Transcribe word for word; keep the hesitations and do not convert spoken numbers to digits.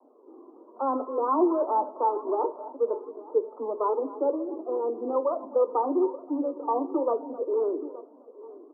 Um, now we're at Southwest with a the School of Bible Studies, and you know what? The Bible students also like to get married.